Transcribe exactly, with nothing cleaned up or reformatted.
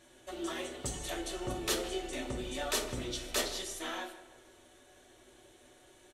Turn to a million, then we all reach. That's just how